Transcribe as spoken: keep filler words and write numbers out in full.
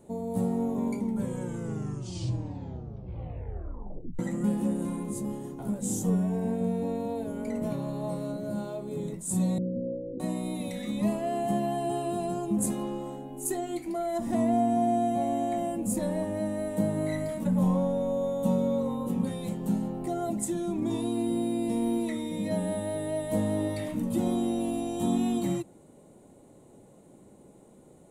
I swear our love it's in the end. Take my hand and hold me. Come to me and keep.